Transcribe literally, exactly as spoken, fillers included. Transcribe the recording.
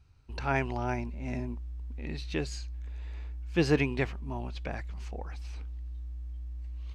timeline, and it's just visiting different moments back and forth.